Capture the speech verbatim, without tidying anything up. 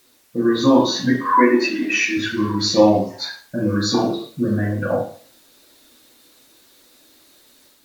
The results liquidity issues were resolved and the result remained on.